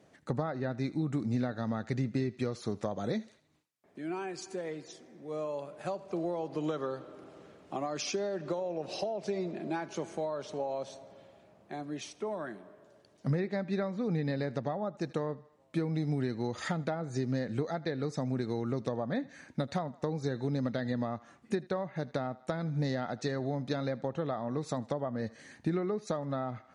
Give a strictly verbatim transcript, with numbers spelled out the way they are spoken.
ကမ္ဘာရာသီဥတုညီလာခံမှာကတိပေးပြောဆိုသွားပါတယ်။ The United States will help the world deliver on our shared goal of halting natural forest loss and restoring. အမေရိကန်ပြည်ထောင်စုအနေနဲ့လည်းသဘာဝသစ်တောပြုန်းတီးမှုတွေကိုဟန်တားစေမဲ့လိုအပ်တဲ့လှုပ်ဆောင်မှုတွေကိုလုပ်သွားပါမယ်။၂၀၃၀ခုနှစ်မတိုင်ခင်မှာသစ်တောဟက်တာတန်း၂၀၀အကျယ်ဝန်းပြန်လည်ပေါ်ထွက်လာအောင်လှုပ်ဆောင်သွားပါမယ်။ဒီလိုလှုပ်ဆောင်တာ